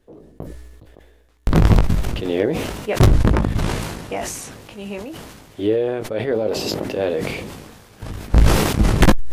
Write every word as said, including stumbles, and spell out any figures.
Can you hear me? Yep. Yes. Can you hear me? Yeah, but I hear a lot of static.